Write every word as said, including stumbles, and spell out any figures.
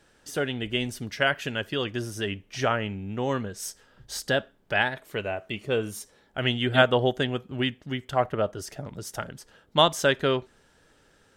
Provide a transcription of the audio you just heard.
starting to gain some traction. I feel like this is a ginormous step back for that because, I mean, you had the whole thing with, we, we've talked about this countless times. Mob Psycho,